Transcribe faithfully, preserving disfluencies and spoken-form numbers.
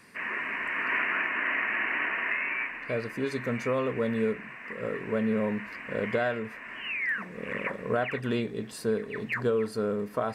Has a fusing control. When you uh, when you uh, dial uh, rapidly, it's uh, it goes uh, fast.